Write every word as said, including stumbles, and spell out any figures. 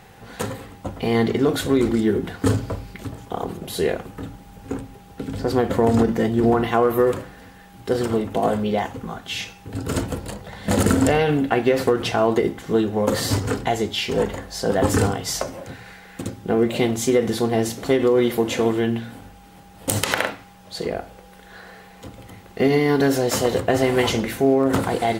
and it looks really weird. Um, so yeah, so that's my problem with the new one. However, it doesn't really bother me that much. And I guess for a child it really works as it should, so that's nice. Now we can see that this one has playability for children. So yeah. And as I said, as I mentioned before, I added